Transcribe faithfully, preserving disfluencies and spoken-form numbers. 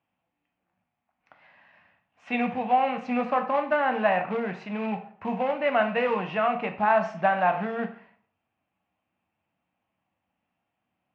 Si nous pouvons, si nous sortons dans la rue, si nous pouvons demander aux gens qui passent dans la rue,